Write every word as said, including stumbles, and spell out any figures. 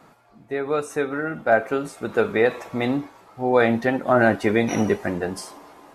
There were several battles with the Viet Minh who were intent on achieving independence.